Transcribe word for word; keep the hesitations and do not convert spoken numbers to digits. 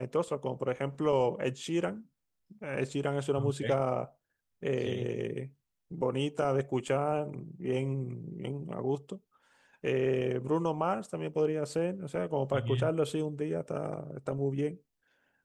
talentosos, como por ejemplo Ed Sheeran. Ed Sheeran es una okay. música eh, sí. bonita de escuchar, bien, bien a gusto. Eh, Bruno Mars también podría ser, o sea, como para bien. escucharlo así un día está, está muy bien.